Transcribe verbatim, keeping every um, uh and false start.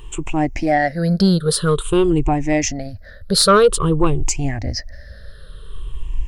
replied Pierre, who indeed was held firmly by Virginie. Besides, I won't, he added.